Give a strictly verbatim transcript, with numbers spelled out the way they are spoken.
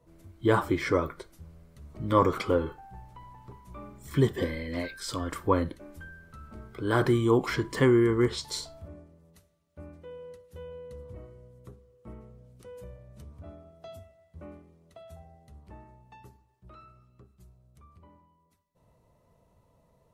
Yuffie shrugged. Not a clue. Flippin' heck, sighed Wen. Bloody Yorkshire terrorists.